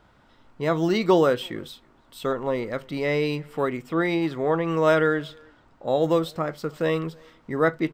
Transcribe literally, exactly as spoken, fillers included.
You have legal issues. Certainly F D A, four eighty-threes, warning letters, all those types of things. Your reputation